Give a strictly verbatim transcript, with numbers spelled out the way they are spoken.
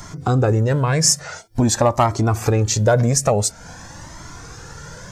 Andaline é mais, por isso que ela está aqui na frente da lista.